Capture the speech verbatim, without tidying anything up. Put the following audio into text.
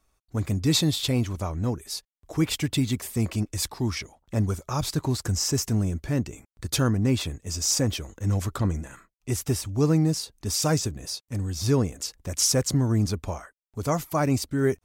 When conditions change without notice, quick strategic thinking is crucial. And with obstacles consistently impending, determination is essential in overcoming them. It's this willingness, decisiveness, and resilience that sets Marines apart. With our fighting spirit,